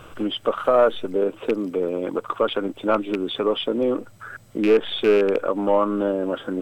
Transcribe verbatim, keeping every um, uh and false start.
משפחה שבעצם בתקופה שאני צילמתי שזה שלוש שנים, יש המון מה שאני